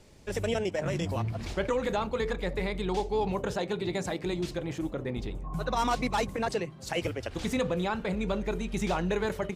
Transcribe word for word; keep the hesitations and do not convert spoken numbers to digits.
बनियान नहीं पहन रहा, देखो आप। पेट्रोल के दाम को लेकर कहते हैं कि लोगों को मोटरसाइकिल की जगह साइकिलें यूज करनी शुरू कर देनी चाहिए, मतलब आम आदमी बाइक पे ना चले, साइकिल पे चले। तो किसी ने बनियान पहननी बंद कर दी, किसी का अंडरवेयर फटी